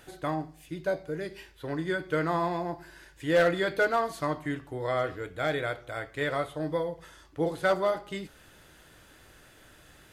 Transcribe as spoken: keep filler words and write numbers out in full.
Fit appeler son lieutenant. Fier lieutenant, sens-tu le courage d'aller l'attaquer à son bord pour savoir qui